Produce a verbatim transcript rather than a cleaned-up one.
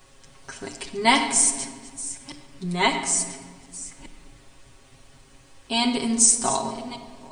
Click Next, Next, and Install.